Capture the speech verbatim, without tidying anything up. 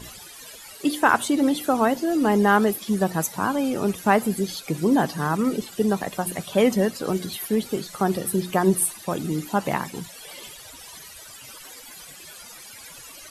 Ich verabschiede mich für heute. Mein Name ist Lisa Kaspari und falls Sie sich gewundert haben, ich bin noch etwas erkältet und ich fürchte, ich konnte es nicht ganz vor Ihnen verbergen.